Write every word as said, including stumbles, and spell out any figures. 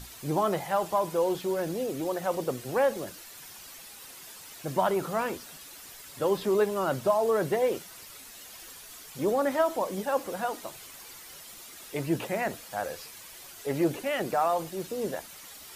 You want to help out those who are in need. You want to help out the brethren, the body of Christ, those who are living on a dollar a day. You want to help you help help them. If you can, that is. If you can, God obviously sees that.